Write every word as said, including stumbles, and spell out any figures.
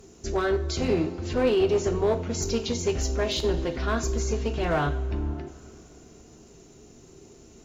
one, two, three. It is a more prestigious expression of the car-specific error.